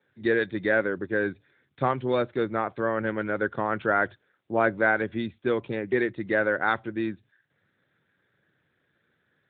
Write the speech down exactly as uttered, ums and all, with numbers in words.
get it together, because Tom Telesco is not throwing him another contract like that if he still can't get it together after these